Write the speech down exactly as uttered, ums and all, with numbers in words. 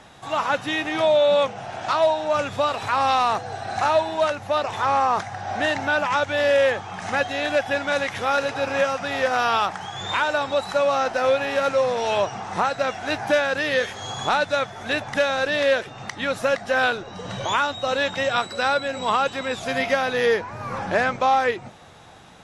لحظينيوم أول فرحة أول فرحة من ملعب مدينة الملك خالد الرياضية على مستوى دوري الأو. هدف للتاريخ هدف للتاريخ يسجل عن طريق أقدام المهاجم السنغالي إمباي.